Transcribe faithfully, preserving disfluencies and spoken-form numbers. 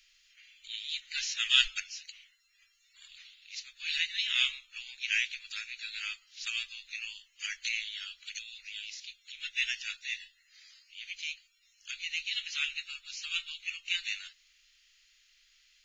ये ईद का सामान बन सके। इसमें कोई हर्ज नहीं, आम लोगों की राय के मुताबिक अगर आप सवा दो किलो आटे या खजूर या इसकी कीमत देना चाहते हैं ये भी ठीक। अब ये देखिए ना, मिसाल के तौर पर सवा दो किलो क्या देना,